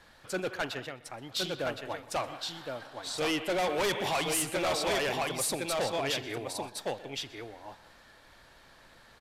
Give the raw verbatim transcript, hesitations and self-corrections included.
真的看起来像残疾的拐杖，所以这个我也不好意思跟他说，哎呀，你怎么送错东西给我？送错东西给我啊！